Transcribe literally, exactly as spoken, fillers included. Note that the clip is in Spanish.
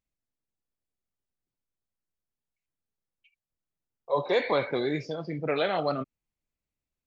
Ok, pues te voy diciendo sin problema. Bueno,